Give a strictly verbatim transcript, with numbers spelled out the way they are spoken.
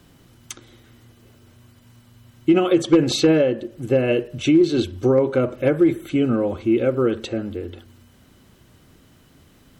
You know, it's been said that Jesus broke up every funeral he ever attended.